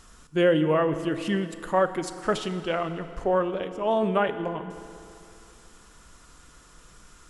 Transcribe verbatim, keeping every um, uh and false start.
There you are with your huge carcass crushing down your poor legs all night long.